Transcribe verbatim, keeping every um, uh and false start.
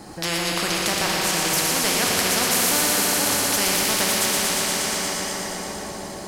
Nicoletta Paradisescu d'ailleurs présente cinq courts et fantastiques.